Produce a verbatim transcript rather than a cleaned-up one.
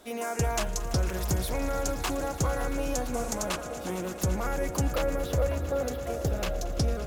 Ni hablar, el resto es una locura, para mí es normal. Me lo tomaré con calma, sorry por explicar.